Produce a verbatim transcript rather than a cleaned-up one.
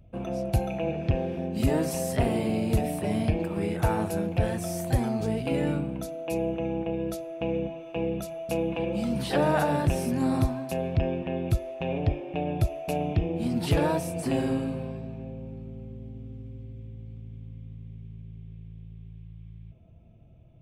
You say you think we are the best thing, but you You just know, you just do.